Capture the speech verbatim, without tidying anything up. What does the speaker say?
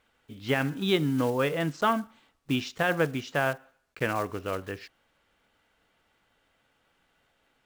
جمعی نوع انسان بیشتر و بیشتر کنار گذارده شد.